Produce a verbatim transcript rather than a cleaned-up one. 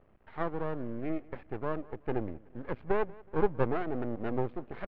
حاضرا لاحتضان التلاميذ. الاسباب ربما انا ما وصلت